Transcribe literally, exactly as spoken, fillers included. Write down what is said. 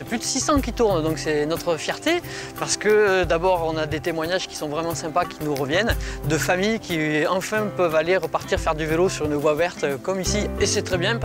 Plus de six cents qui tournent, donc c'est notre fierté parce que d'abord on a des témoignages qui sont vraiment sympas qui nous reviennent, de familles qui enfin peuvent aller repartir faire du vélo sur une voie verte comme ici et c'est très bien.